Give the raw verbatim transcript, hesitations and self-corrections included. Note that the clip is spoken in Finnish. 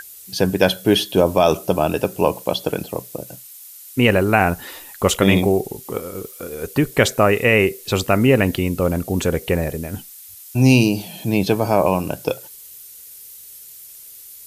sen pitäisi pystyä välttämään niitä blockbusterin droppeja. Mielellään, koska niin. Niin kuin, tykkäs tai ei, se on sitä mielenkiintoinen, kun se ei ole geneerinen. Niin, niin se vähän on, että